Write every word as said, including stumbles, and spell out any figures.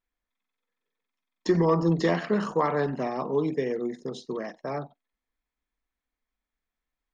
Dim ond yn dechrau chwarae'n dda oedd e yr wythnos diwethaf.